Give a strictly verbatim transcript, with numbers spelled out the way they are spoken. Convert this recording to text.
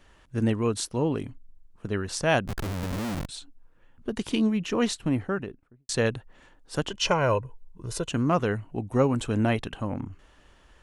Then they rode slowly, for they were sad because of the news. But the king rejoiced when he heard it, for he said, "Such a child with such a mother will grow into a knight at home."